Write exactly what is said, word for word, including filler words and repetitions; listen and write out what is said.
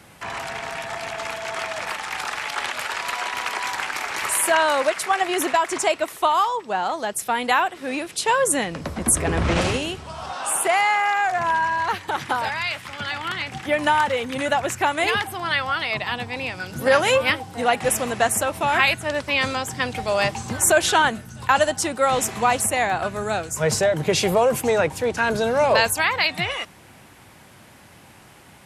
So, which one of you is about to take a fall? Well, let's find out who you've chosen. It's going to be Sarah. It's all right. It's the one I wanted. You're nodding. You knew that was coming? No, it's the one I wanted out of any of them. So. Really? Yeah. You like this one the best so far? Heights are the thing I'm most comfortable with. So, Sean, out of the two girls, why Sarah over Rose? Why Sarah? Because she voted for me like three times in a row. That's right, I did.